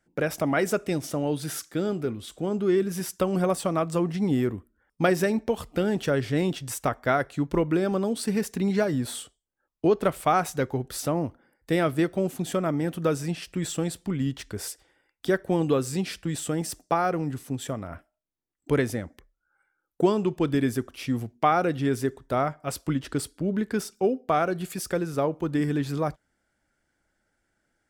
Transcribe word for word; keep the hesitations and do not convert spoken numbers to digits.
presta mais atenção aos escândalos quando eles estão relacionados ao dinheiro. Mas é importante a gente destacar que o problema não se restringe a isso. Outra face da corrupção tem a ver com o funcionamento das instituições políticas, que é quando as instituições param de funcionar. Por exemplo, quando o Poder Executivo para de executar as políticas públicas ou para de fiscalizar o Poder Legislativo.